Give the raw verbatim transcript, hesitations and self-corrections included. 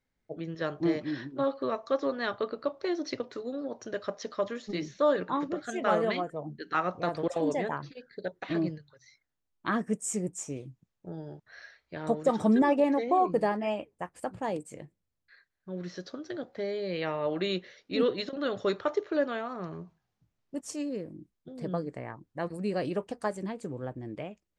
어 민지한테 음음음. "아 그 아까 전에 아까 그 카페에서 지갑 두고 온 것 같은데 같이 가줄 수 음. 있어?" 이렇게 아 부탁한 그치. 맞아, 다음에 맞아. 이제 나갔다 야, 너 돌아오면 천재다. 케이크가 딱 응. 있는 거지. 아, 그치, 그치. 어. 야 우리 걱정 천재 겁나게 같아. 해놓고 그다음에 딱 서프라이즈. 아 우리 진짜 천재 같아. 야 우리 응. 이러 이 정도면 거의 파티 플래너야. 그치. 응. 대박이다, 야. 난 우리가 이렇게까지는 할 줄 몰랐는데.